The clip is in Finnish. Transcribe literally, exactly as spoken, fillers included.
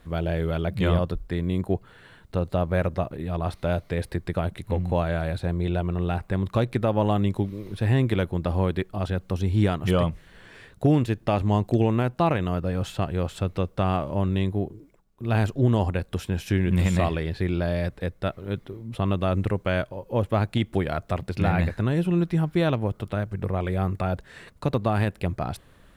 väleyölläkin Joo. ja otettiin niin kuin, tota, verta jalasta ja testitti kaikki koko mm. ajan ja se millä menon lähtee, mutta kaikki tavallaan niin kuin, se henkilökunta hoiti asiat tosi hienosti. Joo. Kun sitten taas mä oon kuullut näitä tarinoita, jossa, jossa tota, on niin kuin lähes unohdettu sinne synnytyssaliin niin, silleen, että, että nyt sanotaan, että nyt rupeaa, olisi vähän kipuja, että tarvitsisi niin, lääkettä. No ei sulle nyt ihan vielä voi tuota epiduraalia antaa, että katsotaan hetken päästä.